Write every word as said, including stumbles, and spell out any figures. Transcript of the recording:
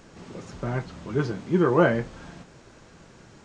That's a fact. What is it? Either way.